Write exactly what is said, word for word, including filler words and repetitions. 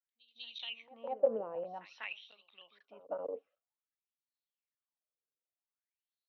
Ni daeth neb ymlaen am saith o'r gloch dydd Mawrth.